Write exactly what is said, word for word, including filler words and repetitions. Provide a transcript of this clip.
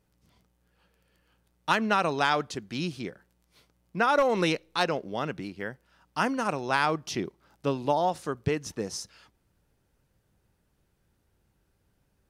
I'm not allowed to be here. Not only I don't want to be here, I'm not allowed to. The law forbids this.